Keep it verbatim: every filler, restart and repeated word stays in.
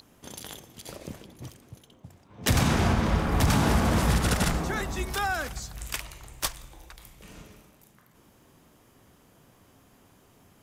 Changing bags!